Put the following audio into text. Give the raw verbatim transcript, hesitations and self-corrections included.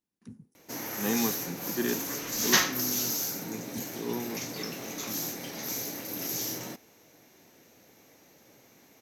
Name was configured.